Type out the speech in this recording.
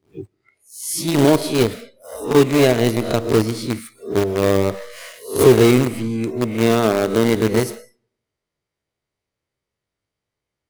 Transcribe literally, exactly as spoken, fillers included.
Si mon tir produit un résultat positif pour euh, sauver une vie ou bien euh, donner de l'espoir,